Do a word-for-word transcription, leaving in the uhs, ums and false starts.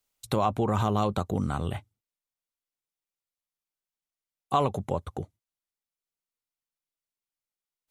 apurahalautakunnalle. Alkupotku.